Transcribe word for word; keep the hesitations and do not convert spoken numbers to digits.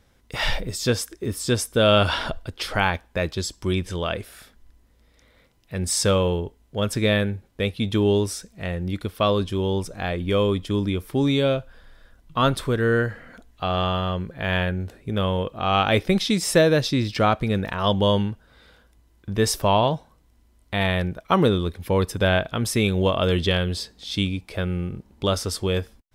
it's just it's just a, a track that just breathes life. And so once again, thank you, Jules. And you can follow Jules at Yo Julia Fulia on Twitter. Um, and, you know, uh, I think she said that she's dropping an album this fall. And I'm really looking forward to that. I'm seeing what other gems she can bless us with.